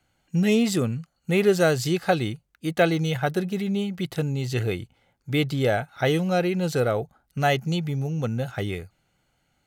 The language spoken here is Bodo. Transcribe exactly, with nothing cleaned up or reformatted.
नै जुन नैरोजा जि खालि इटालीनि हादोरगिरिनि बिथोननि जोहै बेदीआ हायुंआरि नोजोराव नाइटनि बिमुं मोननो हायो।